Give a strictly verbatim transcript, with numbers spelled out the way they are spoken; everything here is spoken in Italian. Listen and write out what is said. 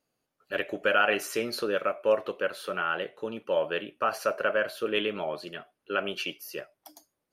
Recuperare il senso del rapporto personale con i poveri passa attraverso l'elemosina, l'amicizia.